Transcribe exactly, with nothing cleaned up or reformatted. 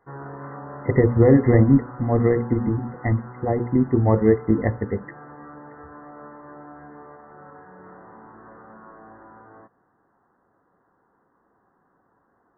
It is well drained, moderately deep, and slightly to moderately acidic.